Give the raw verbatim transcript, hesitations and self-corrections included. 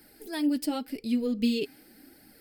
Language Talk, you will be